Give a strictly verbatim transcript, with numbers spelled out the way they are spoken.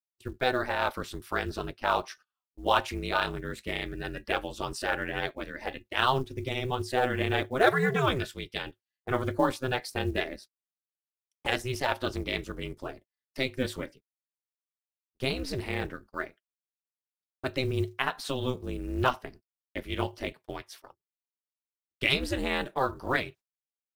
your better half or some friends on the couch watching the Islanders game and then the Devils on Saturday night, whether you're headed down to the game on Saturday night, whatever you're doing this weekend, and over the course of the next ten days, as these half dozen games are being played, take this with you. Games in hand are great, but they mean absolutely nothing if you don't take points from them. Games in hand are great,